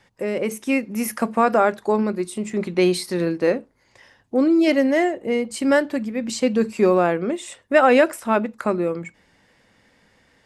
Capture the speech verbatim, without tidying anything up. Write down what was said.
E, eski diz kapağı da artık olmadığı için çünkü değiştirildi. Onun yerine e, çimento gibi bir şey döküyorlarmış ve ayak sabit kalıyormuş.